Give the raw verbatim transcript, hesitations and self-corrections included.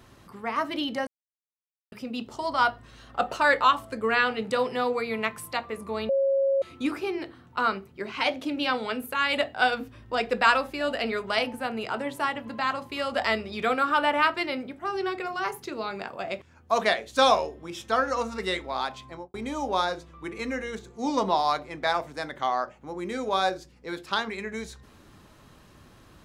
Gravity does. You can be pulled up apart off the ground and don't know where your next step is going. You can, um, your head can be on one side of like the battlefield and your legs on the other side of the battlefield, and you don't know how that happened, and you're probably not gonna last too long that way. Okay, so we started Oath of the Gatewatch, and what we knew was we'd introduced Ulamog in Battle for Zendikar, and what we knew was it was time to introduce